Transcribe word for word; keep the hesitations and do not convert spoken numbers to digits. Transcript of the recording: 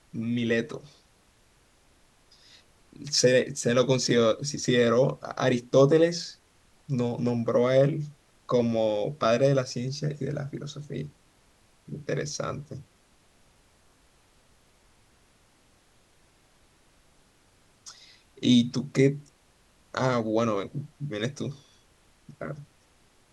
Mileto. Se, se lo consideró, consideró Aristóteles, no, nombró a él como padre de la ciencia y de la filosofía. Interesante. ¿Y tú qué? Ah, bueno, vienes tú. Claro.